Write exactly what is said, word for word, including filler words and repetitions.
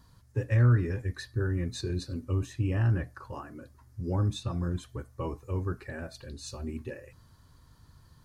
The area experiences an oceanic climate, warm summers with both overcast and sunny day.